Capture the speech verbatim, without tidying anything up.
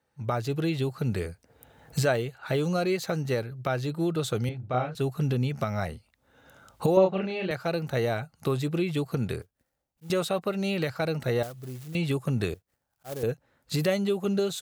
बाजिब्रै जौखोन्दो, जाय हायुंआरि सानजेर बाजिगु दशमिक बा जौखोन्दोनि बाङाइ। हौवाफोरनि लेखा-रोंथाया दजिब्रै जौखोन्दो, हिनजावसाफोरनि लेखा-रोंथाया ब्रैजिनै जौखोन्दो आरो जिदाइन जौखोन्दो